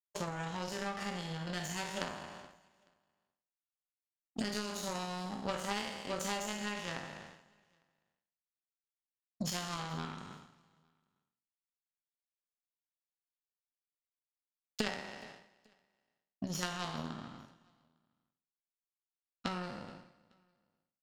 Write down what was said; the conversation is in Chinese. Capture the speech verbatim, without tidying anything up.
然后最终看你能不能猜出来。那就从我猜我猜先开始。你想好了吗？对，你想好了吗？嗯，